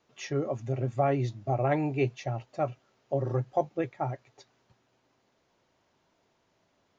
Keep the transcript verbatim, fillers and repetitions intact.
of the revised Barangay Charter or Republic Act.